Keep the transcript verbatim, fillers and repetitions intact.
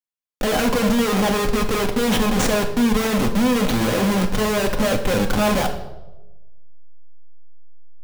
And Uncle Dean having to take an occasion to say a few words of eulogy over his thorough character and conduct.